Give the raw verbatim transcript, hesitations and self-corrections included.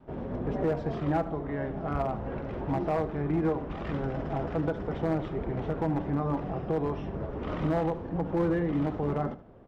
Este asesinato que ha matado, que ha herido eh, a tantas personas y que nos ha conmocionado a todos, no, no puede y no podrá